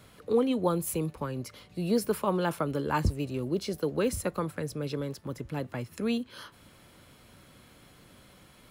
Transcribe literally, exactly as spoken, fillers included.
Only one seam point. You use the formula from the last video, which is the waist circumference measurement multiplied by three